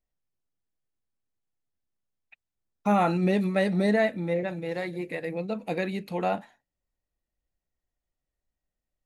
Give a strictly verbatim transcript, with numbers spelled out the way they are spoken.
हाँ, मे, मे, मेरा मेरा मेरा ये कह रहे मतलब अगर ये थोड़ा